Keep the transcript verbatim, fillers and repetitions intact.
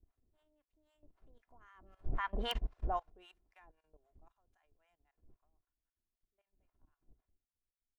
ตีความตามที่เราคุยกันหนูก็เข้าใจว่าอย่างนั้นก็เล่นไปตาม